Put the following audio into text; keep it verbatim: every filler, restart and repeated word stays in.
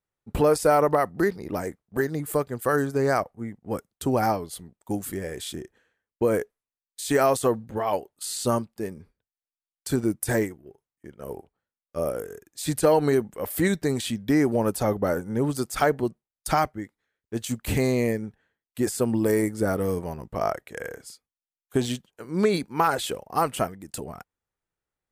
Plus out about Britney. Like, Britney fucking first day out. We, what, two hours, some goofy ass shit. But she also brought something to the table, you know. Uh, she told me a, a few things she did want to talk about. And it was the type of topic that you can get some legs out of on a podcast. Because you, me, my show, I'm trying to get to one.